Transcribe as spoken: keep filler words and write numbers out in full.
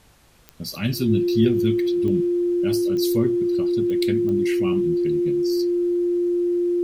Das einzelne Tier wirkt dumm, erst als Volk betrachtet erkennt man die Schwarmintelligenz.